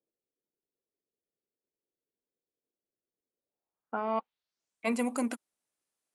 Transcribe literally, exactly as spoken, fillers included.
آه، أنتِ ممكن ت